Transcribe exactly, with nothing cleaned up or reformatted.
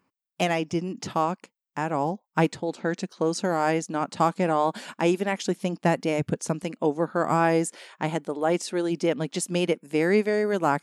and I didn't talk at all. I told her to close her eyes, not talk at all. I even actually think that day I put something over her eyes. I had the lights really dim, like just made it very, very relaxed.